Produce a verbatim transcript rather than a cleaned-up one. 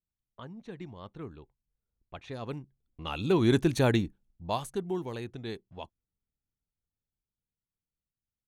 അഞ്ചടി മാത്രേ ഉള്ളൂ. പക്ഷെ അവൻ നല്ല ഉയരത്തിൽ ചാടി ബാസ്കറ്റ്ബോൾ വളയത്തിന്റെ വ